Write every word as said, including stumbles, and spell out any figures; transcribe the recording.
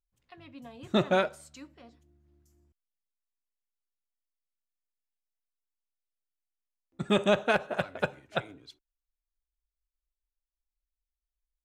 I may be naive, but I'm not stupid. I may be a genius.